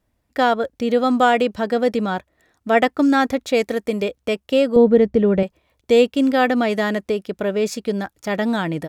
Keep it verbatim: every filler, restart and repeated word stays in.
കാവ് തിരുവമ്പാടി ഭഗവതിമാർ വടക്കുംനാഥക്ഷേത്രത്തിന്റെ തെക്കേ ഗോപുരത്തിലൂടെ തേക്കിൻകാട് മൈതാനത്തേക്ക് പ്രവേശിക്കുന്ന ചടങ്ങാണിത്